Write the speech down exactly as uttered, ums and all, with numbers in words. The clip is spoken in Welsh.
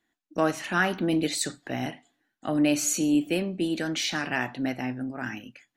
Roedd rhaid mynd i'r swper, a wnes i ddim byd ond siarad, meddai fy ngwraig.